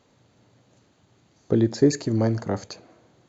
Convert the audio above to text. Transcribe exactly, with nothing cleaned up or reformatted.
полицейский в майнкрафте